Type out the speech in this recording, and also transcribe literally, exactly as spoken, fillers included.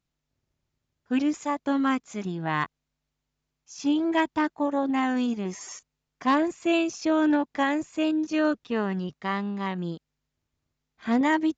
ふるさと祭りは、新型コロナウイルス感染症の感染状況に鑑み、花火